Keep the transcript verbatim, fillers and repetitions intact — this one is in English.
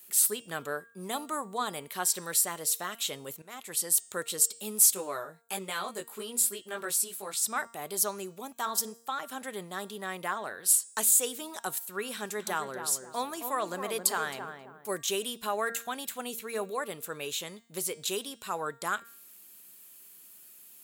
Sleep Number, number one in customer satisfaction with mattresses purchased in-store. And now the Queen Sleep Number C four Smart Bed is only one thousand five hundred ninety-nine dollars, a saving of three hundred dollars, only for a limited time. For J D Power twenty twenty-three award information, visit j d power dot com.